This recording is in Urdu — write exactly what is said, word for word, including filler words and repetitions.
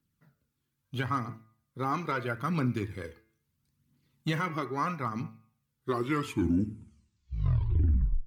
جہاں رام راجا کا مندر ہے۔ یہاں بھگوان رام راجا سوروپ